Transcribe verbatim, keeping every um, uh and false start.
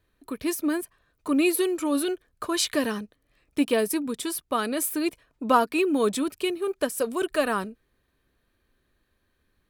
کُٹھس منٛز کُنُے زوٚن روزُن خۄش كران تکیاز بہٕ چھُس پانس سۭتۍ باقٕے موجوٗدگین ہُنٛد تصور کران۔